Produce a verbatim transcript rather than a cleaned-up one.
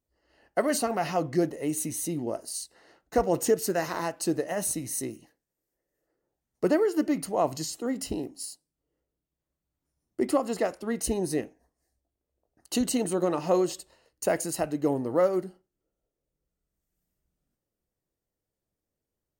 Everybody's talking about how good the A C C was. A couple of tips of the hat to the S E C. But there was the Big twelve, just three teams. Big twelve just got three teams in. Two teams were going to host. Texas had to go on the road.